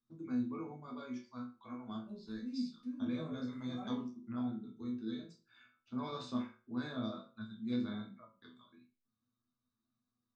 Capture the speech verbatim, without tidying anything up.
ما يكبروا هما بقى يشوفوا هيقرروا معاها ازاي، بس حاليا لازم هي تحاول تقنعهم بالبوينت ديت، عشان هو ده الصح، وهي هتنجزها يعني بعد كده بعدين.